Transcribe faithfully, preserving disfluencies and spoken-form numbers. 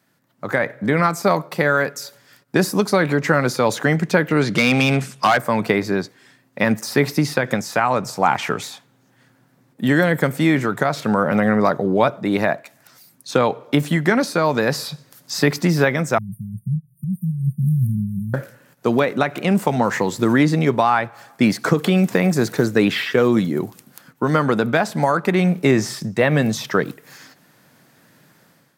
Okay, do not sell carrots. This looks like you're trying to sell screen protectors, gaming, iPhone cases, and sixty second salad slashers. You're gonna confuse your customer and they're gonna be like, what the heck? So if you're gonna sell this sixty second salad, the way, like infomercials, the reason you buy these cooking things is because they show you. Remember, the best marketing is demonstrate.